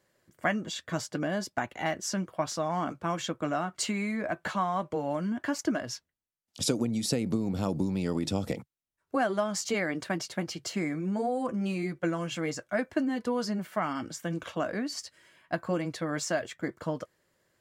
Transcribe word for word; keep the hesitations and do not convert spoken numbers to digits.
French customers, baguettes and croissants and pain au chocolat, to uh, car-born customers. So when you say boom, how boomy are we talking? Well, last year in twenty twenty-two, more new boulangeries opened their doors in France than closed, according to a research group called